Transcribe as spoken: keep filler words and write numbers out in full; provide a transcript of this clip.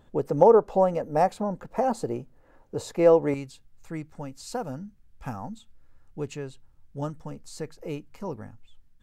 With the motor pulling at maximum capacity, the scale reads three point seven pounds, which is one point six eight kilograms.